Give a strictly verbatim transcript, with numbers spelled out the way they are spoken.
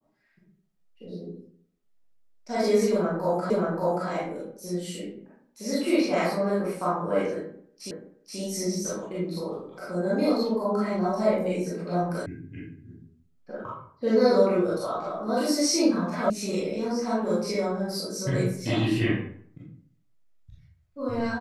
就是它其实是一个蛮公开、蛮公开的资讯，只是具体来说那个防卫的机机制是怎么运作的，可能没有这么公开，然后它也会一直不断更。嗯嗯嗯。对，所以那时候就没有抓到，然后就是幸好他有借，要是他没有借到，那损失会一直下去。对啊。